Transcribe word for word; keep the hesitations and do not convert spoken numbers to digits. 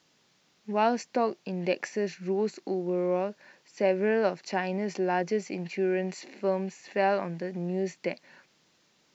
while stock indexes rose overall several of China's largest insurance firms fell on the news that